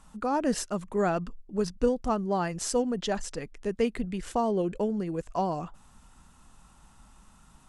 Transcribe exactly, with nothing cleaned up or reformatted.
Goddess of Grub was built on lines so majestic that they could be followed only with awe.